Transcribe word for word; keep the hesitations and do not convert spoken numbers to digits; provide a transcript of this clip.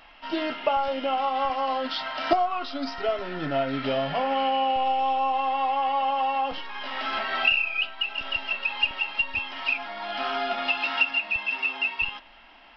Ty pamiętasz, a naszej strony nie najdziasz.